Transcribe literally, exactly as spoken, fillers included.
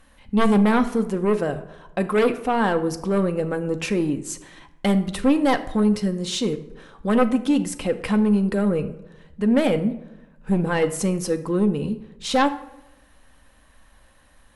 Near the mouth of the river, a great fire was glowing among the trees, and between that point and the ship, one of the gigs kept coming and going. The men, whom I had seen so gloomy, shouted